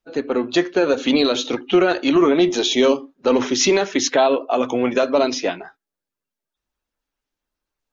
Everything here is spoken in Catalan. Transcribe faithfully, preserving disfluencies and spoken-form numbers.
Té per objecte definir l'estructura i l'organització de l'Oficina Fiscal a la Comunitat Valenciana.